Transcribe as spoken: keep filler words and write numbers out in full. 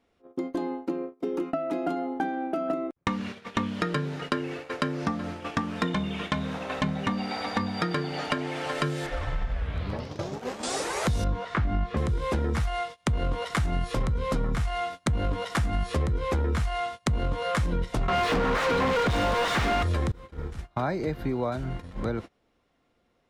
Hi everyone, welcome.